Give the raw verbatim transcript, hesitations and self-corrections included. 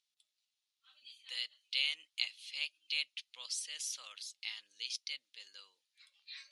The ten affected processors are listed below.